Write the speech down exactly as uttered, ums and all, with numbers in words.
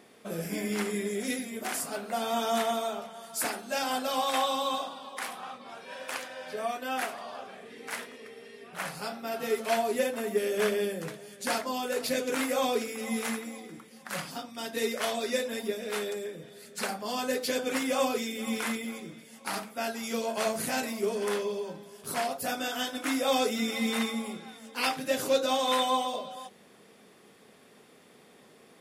صلى صلى على جانم محمد ای آینه جمال کبریایی، محمد ای آینه جمال کبریایی، اولی و آخری و خاتم انبیایی، عبد خدا